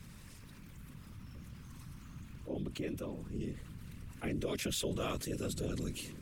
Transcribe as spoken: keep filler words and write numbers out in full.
Onbekend al hier. Een Duitse soldaat, ja, dat is duidelijk.